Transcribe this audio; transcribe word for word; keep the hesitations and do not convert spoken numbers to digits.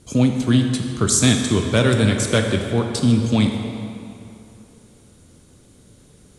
zero point three percent to a better than expected fourteen point